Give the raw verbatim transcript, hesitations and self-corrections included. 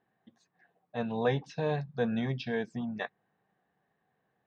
and later the New Jersey Nets.